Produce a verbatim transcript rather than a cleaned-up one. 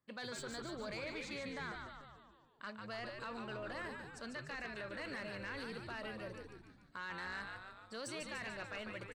பீர்பல் சொன்னது ஒரே விஷயம்தான், அக்பர் அவங்களோட சொந்தக்காரங்களை விட நிறைய நாள் இருப்பாருங்கிறது. ஆனா ஜோசியக்காரங்க பயன்படுத்தி